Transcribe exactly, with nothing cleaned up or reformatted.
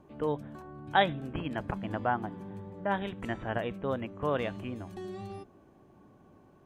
ito ay hindi napakinabangan dahil pinasara ito ni Cory Aquino.